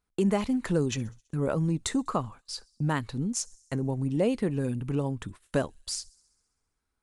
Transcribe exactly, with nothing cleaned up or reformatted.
In that enclosure, there were only two cars, Manton's and the one we later learned belonged to Phelps.